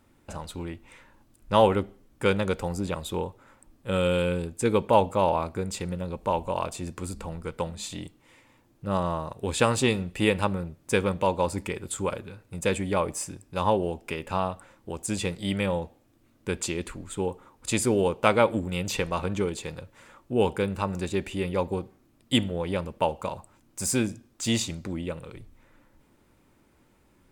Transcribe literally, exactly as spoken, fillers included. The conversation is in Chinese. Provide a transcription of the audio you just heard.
场处理。然后我就跟那个同事讲说，呃，这个报告啊，跟前面那个报告啊，其实不是同一个东西。那我相信 P M 他们这份报告是给得出来的，你再去要一次。然后我给他我之前 email 的截图，说其实我大概五年前吧，很久以前了，我有跟他们这些 P M 要过一模一样的报告，只是机型不一样而已。